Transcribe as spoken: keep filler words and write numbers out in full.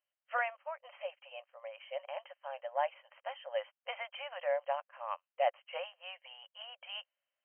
For important safety information and to find a licensed specialist, visit Juvederm dot com. That's J U V E D